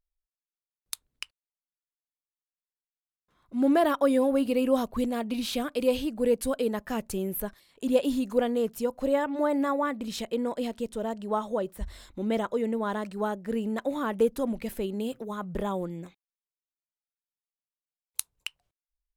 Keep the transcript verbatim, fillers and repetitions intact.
Mumera uyu wigiriirwo hakuhi na dirisha iria ihingũrĩtwo ina curtains iria ihingũranĩtio kuria mwena wa dirisha ino ihakĩtwo rangi wa white. Mumera uyu ni wa rangi wa green na uhandĩtwo mũkebe-inĩ wa brown.